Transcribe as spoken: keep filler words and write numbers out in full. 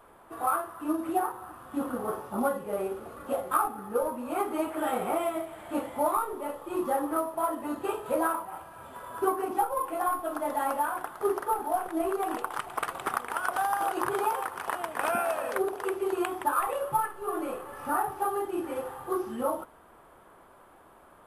क्यों किया? क्योंकि वो समझ गए कि अब लोग ये देख रहे हैं कि कौन व्यक्ति जनरल पॉल बिल के खिलाफ है, क्योंकि जब वो खिलाफ समझा जाएगा उसको वोट नहीं देंगे। तो इसलिए इसलिए सारी पार्टियों ने सर्वसम्मति से उस लोग